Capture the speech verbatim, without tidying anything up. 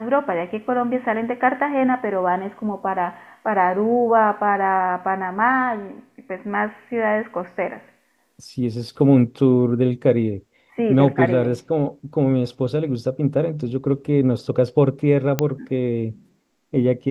Europa, ya que Colombia salen de Cartagena, pero van es como para, para Aruba, para Panamá, y pues más ciudades costeras. Sí, ese es como un tour del Caribe. Sí, del No, pues la verdad Caribe. es como, como a mi esposa le gusta pintar, entonces yo creo que nos toca es por tierra porque ella